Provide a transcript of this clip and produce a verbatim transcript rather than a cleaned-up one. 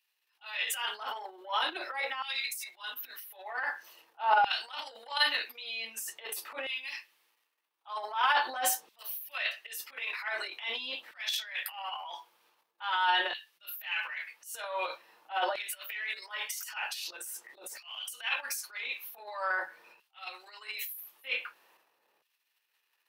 Uh, it's on level one right now. You can see one through four. Uh, level one means it's putting a lot less, the foot is putting hardly any pressure at all on the fabric. So, uh, like it's a very light touch, let's, let's call it. So that works great for a really thick